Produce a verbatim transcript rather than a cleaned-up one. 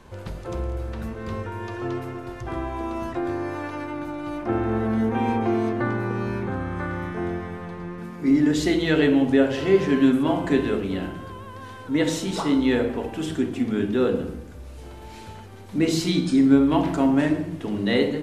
Oui, le Seigneur est mon berger, je ne manque de rien. Merci Seigneur pour tout ce que tu me donnes. Mais si, il me manque quand même ton aide.